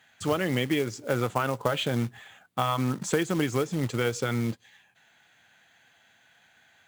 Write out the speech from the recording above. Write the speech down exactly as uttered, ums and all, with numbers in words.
was wondering, maybe as, as a final question, um, say somebody's listening to this and